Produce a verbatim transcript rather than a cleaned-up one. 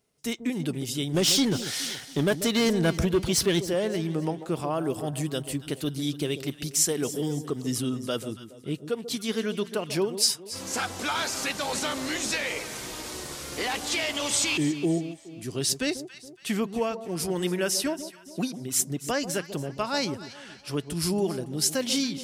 Une de mes vieilles machines. Et ma télé n'a plus de prise Péritel et il me manquera le rendu d'un tube cathodique avec les pixels ronds comme des œufs baveux. Et comme qui dirait le docteur Jones, sa place c'est dans un musée. La tienne aussi. Et oh, du respect. Tu veux quoi, qu'on joue en émulation? Oui, mais ce n'est pas exactement pareil. J'aurais toujours la nostalgie.